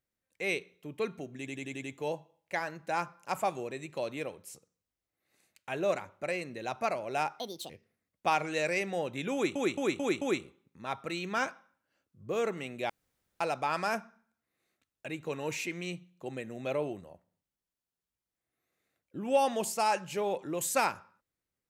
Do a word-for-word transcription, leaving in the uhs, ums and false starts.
e tutto il pubblico canta a favore di Cody Rhodes. Allora prende la parola e dice: parleremo di lui, lui, lui, lui, lui. Ma prima, Birmingham, Alabama, riconoscimi come numero uno. L'uomo saggio lo sa